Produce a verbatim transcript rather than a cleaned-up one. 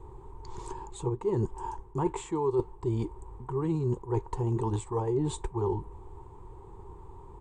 So again, make sure that the green rectangle is raised. We'll